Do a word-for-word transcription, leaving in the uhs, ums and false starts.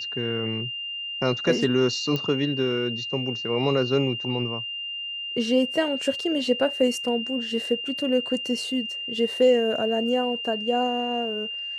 Parce que, enfin, en tout cas, c'est J- le centre-ville de- d'Istanbul. C'est vraiment la zone où tout le monde va. J'ai été en Turquie, mais j'ai pas fait Istanbul. J'ai fait plutôt le côté sud. J'ai fait euh, Alanya, Antalya. euh,